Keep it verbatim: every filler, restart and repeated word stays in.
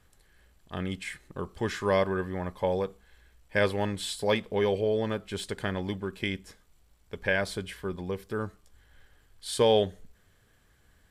on each, or push rod, whatever you want to call it. Has one slight oil hole in it just to kind of lubricate the passage for the lifter. So